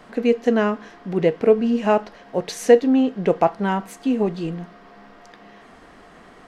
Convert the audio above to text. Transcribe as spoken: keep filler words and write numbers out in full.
května bude probíhat od sedmi do patnácti hodin.